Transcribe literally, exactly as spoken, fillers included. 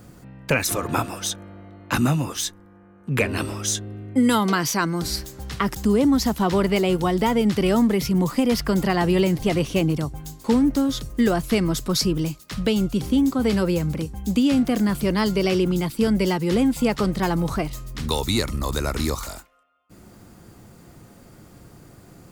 Transformamos. Amamos. Ganamos. No más amos. Actuemos a favor de la igualdad entre hombres y mujeres contra la violencia de género. Juntos lo hacemos posible. veinticinco de noviembre, Día Internacional de la Eliminación de la Violencia contra la Mujer. Gobierno de La Rioja.